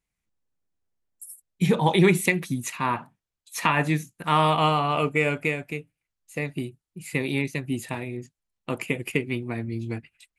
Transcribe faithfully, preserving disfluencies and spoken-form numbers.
因为哦，因为橡皮擦擦就是啊啊，OK OK OK，橡皮橡因为橡皮擦，因为 OK OK，明白明白。